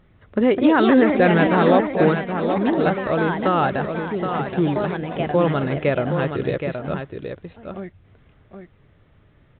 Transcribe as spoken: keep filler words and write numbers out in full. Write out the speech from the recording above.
Mutta hei, ihan lyhyesti tähän loppuun, millaista oli saada kyllä kolmannen kerran haet yliopistoon?